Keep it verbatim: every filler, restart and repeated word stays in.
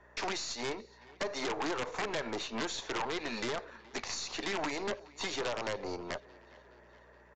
Wissين ad yawi ɣef unamek n usefru ilelli deg tsekliwin tigraɣlanin.